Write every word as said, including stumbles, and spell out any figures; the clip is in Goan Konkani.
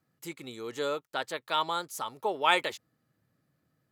अर्थीक नियोजक ताच्या कामांत सामको वायट आशिल्लो.